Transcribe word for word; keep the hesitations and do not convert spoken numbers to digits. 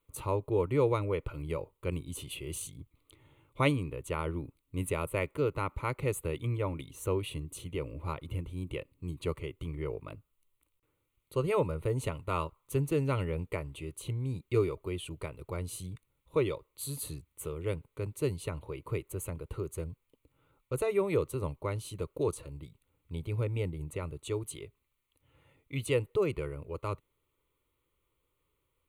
超过六万位朋友跟你一起学习。欢迎你的加入，你只要在各大 Podcast 的应用里搜寻起点文化一天听一点，你就可以订阅我们。昨天我们分享到，真正让人感觉亲密又有归属感的关系，会有支持、责任跟正向回馈这三个特征。而在拥有这种关系的过程里，你一定会面临这样的纠结：遇见对的人，我到底